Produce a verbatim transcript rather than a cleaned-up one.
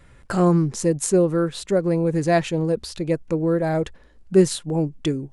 "Come," said Silver, struggling with his ashen lips to get the word out. "This won't do.